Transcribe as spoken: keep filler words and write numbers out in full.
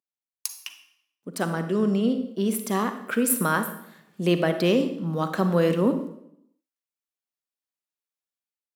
Utamaduni, Easter, Christmas, Labor Day, mwaka mweru.